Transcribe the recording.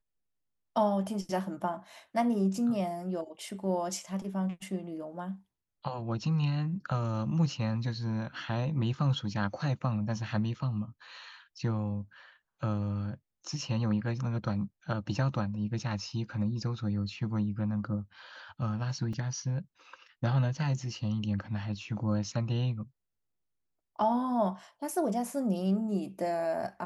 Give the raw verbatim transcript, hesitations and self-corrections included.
哦，听起来很棒。那你今年有去过其他地方去旅游吗？哦，我今年呃，目前就是还没放暑假，快放了，但是还没放嘛。就呃，之前有一个那个短呃比较短的一个假期，可能一周左右去过一个那个呃拉斯维加斯，然后呢，再之前一点可能还去过 San Diego。哦，拉斯维加斯离你的